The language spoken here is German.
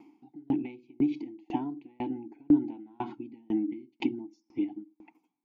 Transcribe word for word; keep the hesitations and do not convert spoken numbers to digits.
Daten, welche nicht entfernt werden, können danach wieder im Bild genutzt werden.